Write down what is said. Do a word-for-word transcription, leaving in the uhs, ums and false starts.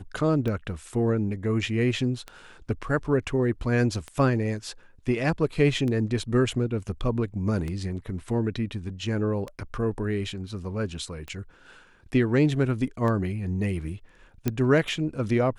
conduct of foreign negotiations, the preparatory plans of finance, the application and disbursement of the public monies in conformity to the general appropriations of the legislature, the arrangement of the Army and Navy, the direction of the operations